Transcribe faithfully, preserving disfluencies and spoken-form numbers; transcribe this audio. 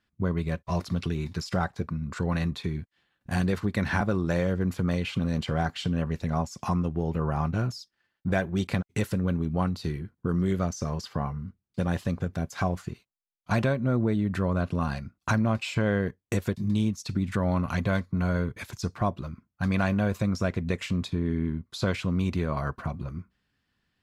where we get ultimately distracted and drawn into. And if we can have a layer of information and interaction and everything else on the world around us that we can, if and when we want to, remove ourselves from, then I think that that's healthy. I don't know where you draw that line. I'm not sure if it needs to be drawn. I don't know if it's a problem. I mean, I know things like addiction to social media are a problem.